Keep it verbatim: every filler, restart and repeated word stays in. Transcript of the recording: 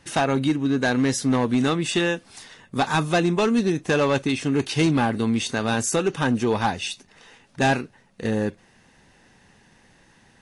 فراگیر بوده در مصر نابینا میشه و اولین بار میدونید تلاوت ایشون رو کی مردم میشنون؟ سال پنجاه و هشت در